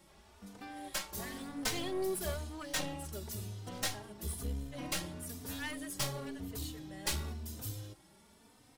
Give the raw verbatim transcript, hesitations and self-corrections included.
Mountains of waves flow deep in the Pacific, surprises for the fishermen.